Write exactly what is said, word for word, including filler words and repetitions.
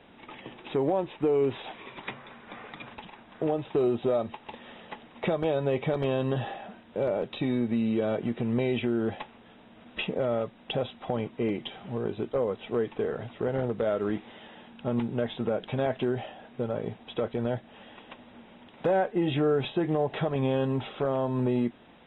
So once those once those um, come in, they come in uh, to the, uh, you can measure uh, test point eight. Where is it? Oh, it's right there. It's right on the battery, on, next to that connector that I stuck in there. That is your signal coming in from the